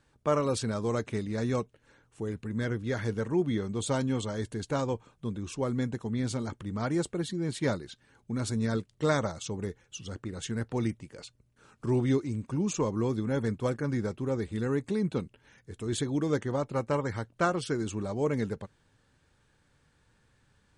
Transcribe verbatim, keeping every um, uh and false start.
Para la senadora Kelly Ayotte, fue el primer viaje de Rubio en dos años a este estado, donde usualmente comienzan las primarias presidenciales, una señal clara sobre sus aspiraciones políticas. Rubio incluso habló de una eventual candidatura de Hillary Clinton. Estoy seguro de que va a tratar de jactarse de su labor en el departamento